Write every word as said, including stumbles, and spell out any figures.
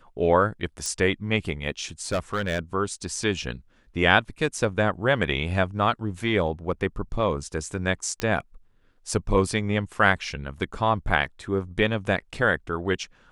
or if the state making it should suffer an adverse decision, the advocates of that remedy have not revealed what they proposed as the next step. Supposing the infraction of the compact to have been of that character which,